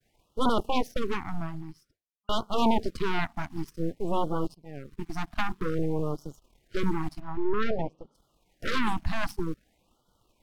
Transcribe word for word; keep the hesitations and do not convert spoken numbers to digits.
when I first saw that on my list, I, I need to tear up that list and rewrite it out, because I can't do anyone else's handwriting on my list. It's very personal.